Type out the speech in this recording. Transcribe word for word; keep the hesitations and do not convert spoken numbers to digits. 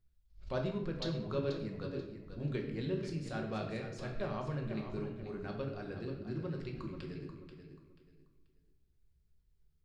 பதிவு பெற்ற முகவர் என்பது உங்கள் எல் எல் சி சார்பாக சட்ட ஆவணங்களை பெறும் ஒரு நபர் அல்லது நிறுவனத்தை குறிக்கிறது.